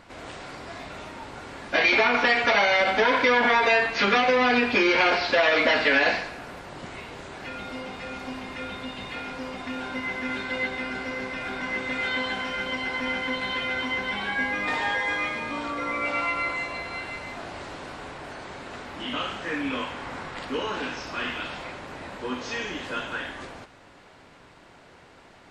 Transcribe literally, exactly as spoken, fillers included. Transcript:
にばん線から東京方面津田沼行き発車をいたします。にばん線のドアが閉まります。ご注意ください。